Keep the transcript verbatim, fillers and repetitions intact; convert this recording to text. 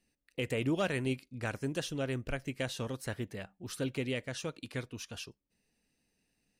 Eta hirugarrenik, gardentasunaren praktika zorrotza egitea, ustelkeria kasuak ikertuz kasu.